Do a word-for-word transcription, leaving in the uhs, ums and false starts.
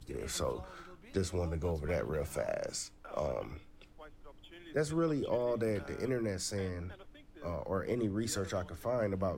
Yeah, so just wanted to go over that real fast. Um, that's really all that the internet's saying, uh, or any research I could find about